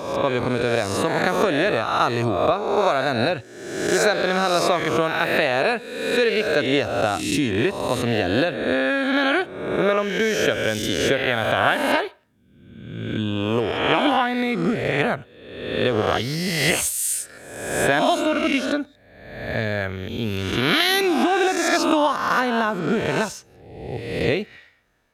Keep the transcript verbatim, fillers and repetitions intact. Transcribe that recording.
har vi kommit överens om och kan följa det allihopa och vara vänner. Till exempel när vi handlar saker från affärer så är det viktigt att veta tydligt vad som gäller. Hur menar du? Men om du köper en t-shirt i ena färg, jag vill ha en grön. Det går bra. Yes! Sen vad står det på t-shirten? Um, ingenting. Men jag vill att det ska stå I love girls. Okej. Okay.